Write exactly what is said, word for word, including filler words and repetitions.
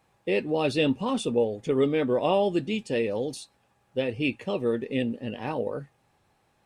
It was impossible to remember all the details that he covered in an hour.